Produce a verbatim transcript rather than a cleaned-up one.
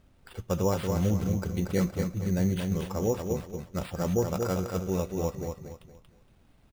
Под вашим мудрым, компетентным и динамичным руководством наша работа окажется плодотворной.